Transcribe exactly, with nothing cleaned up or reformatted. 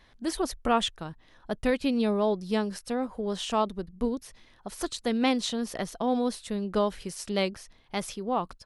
This was Proshka, a thirteen-year-old youngster who was shod with boots of such dimensions as almost to engulf his legs as he walked.